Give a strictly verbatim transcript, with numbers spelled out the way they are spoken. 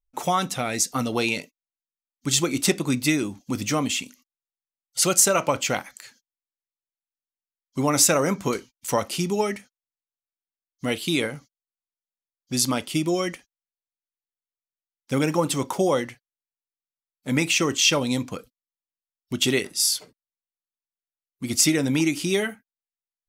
quantize on the way in, which is what you typically do with a drum machine. So let's set up our track. We want to set our input for our keyboard right here. This is my keyboard. Then we're going to go into record and make sure it's showing input, which it is. We can see it on the meter here.